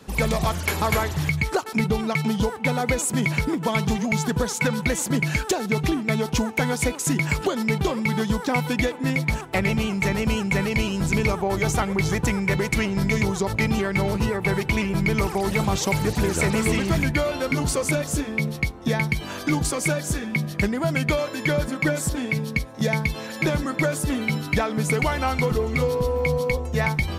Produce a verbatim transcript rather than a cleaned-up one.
Girl hot, alright. Lock me down, lock me up, girl arrest me. Me want you use the breast, them bless me. Girl you clean and you cute and you sexy. When me done with you, you can't forget me. Any means, any means, any means. Me love how you sandwich the thing there between. You use up the near, no hair, very clean. Me love how you mash up the place. Any scene. When the girl them look so sexy, yeah, look so sexy. Anywhere me go, the girls repress me, yeah, them repress me. Girl me say why not go down low, yeah.